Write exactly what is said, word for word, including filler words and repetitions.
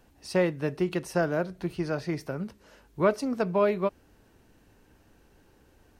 said the ticket seller to his assistant, watching the boy go